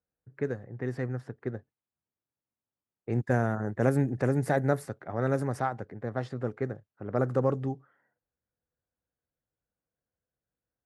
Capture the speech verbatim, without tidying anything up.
كده، أنت ليه سايب نفسك كده؟ أنت أنت لازم أنت لازم تساعد نفسك أو أنا لازم أساعدك، أنت ما ينفعش تفضل كده، خلي بالك ده برضه.